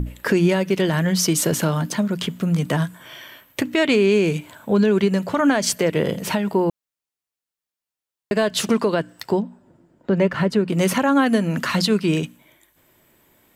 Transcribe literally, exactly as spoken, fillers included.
그 이야기를 나눌 수 있어서 참으로 기쁩니다. 특별히 오늘 우리는 코로나 시대를 살고 내가 죽을 것 같고 또 내 가족이, 내 사랑하는 가족이